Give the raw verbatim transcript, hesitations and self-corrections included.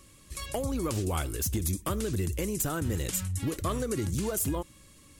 Only Rebel Wireless gives you unlimited anytime minutes with unlimited U S long.